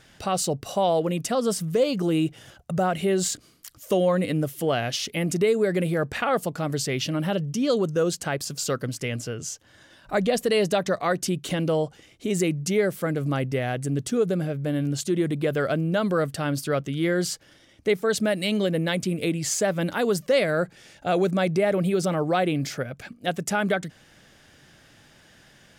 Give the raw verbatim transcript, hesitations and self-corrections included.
Apostle Paul when he tells us vaguely about his thorn in the flesh. And today we are going to hear a powerful conversation on how to deal with those types of circumstances. Our guest today is Doctor R T Kendall. He's a dear friend of my dad's, and the two of them have been in the studio together a number of times throughout the years. They first met in England in nineteen eighty-seven. I was there uh, with my dad when he was on a writing trip. At the time, Doctor